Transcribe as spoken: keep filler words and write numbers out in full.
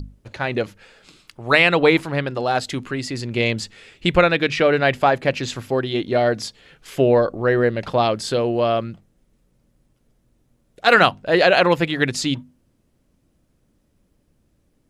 kind of ran away from him in the last two preseason games. He put on a good show tonight, five catches for forty-eight yards for Ray Ray McCloud. So, um, I don't know. I, I don't think you're going to see